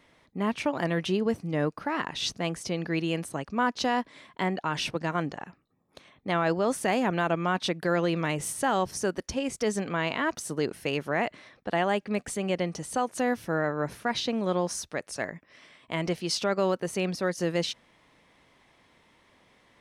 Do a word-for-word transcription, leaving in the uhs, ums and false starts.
Natural energy with no crash, thanks to ingredients like matcha and ashwagandha. Now, I will say I'm not a matcha girly myself, so the taste isn't my absolute favorite, but I like mixing it into seltzer for a refreshing little spritzer. And if you struggle with the same sorts of issues,